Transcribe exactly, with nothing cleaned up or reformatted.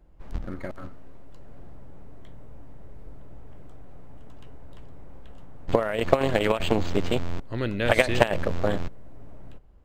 I'm coming. Where are you, Coney? Are you watching C T? I'm in Nest. I got chat, go play.